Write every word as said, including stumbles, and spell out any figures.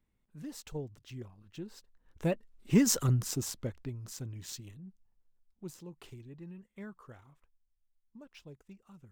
This told the geologist that his unsuspecting Sanusian was located in an aircraft much like the other.